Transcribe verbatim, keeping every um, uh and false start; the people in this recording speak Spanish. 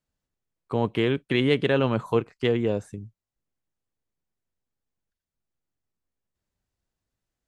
Como que él creía que era lo mejor que había así.